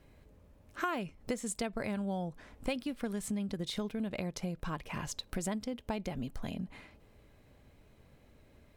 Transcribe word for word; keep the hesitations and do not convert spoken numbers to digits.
Hi, this is Deborah Ann Wohl. Thank you for listening to the Children of Erte podcast, presented by Demiplane.